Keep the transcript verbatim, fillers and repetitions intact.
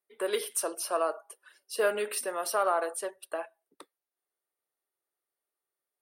mitte lihtsalt salat, see on üks tema salaretsepte.